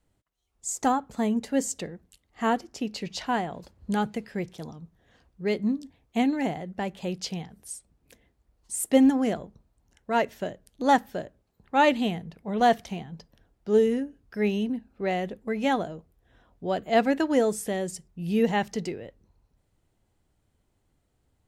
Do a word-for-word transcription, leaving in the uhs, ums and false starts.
Stop Playing Twister: How to Teach Your Child, Not the Curriculum. Written and read by Kay Chance. Spin the wheel. Right foot, left foot, right hand or left hand, blue, green, red, or yellow. Whatever the wheel says, you have to do it.